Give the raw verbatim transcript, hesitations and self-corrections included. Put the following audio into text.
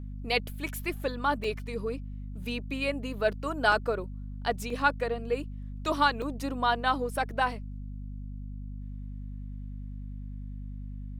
Netflix 'ਤੇ ਫ਼ਿਲਮਾਂ ਦੇਖਦੇ ਹੋਏ ਵੀ ਪੀ ਐੱਨ ਦੀ ਵਰਤੋਂ ਨਾ ਕਰੋ। ਅਜਿਹਾ ਕਰਨ ਲਈ ਤੁਹਾਨੂੰ ਜੁਰਮਾਨਾ ਹੋ ਸਕਦਾ ਹੈ।